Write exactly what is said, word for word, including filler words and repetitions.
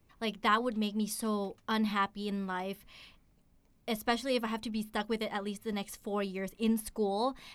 Like, that would make me so unhappy in life, especially if I have to be stuck with it at least the next four years in school.